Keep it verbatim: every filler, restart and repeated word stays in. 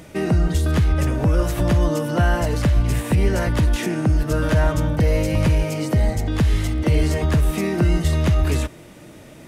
In a world full of lies, you feel like the truth, but I'm dazed and dazed and confused.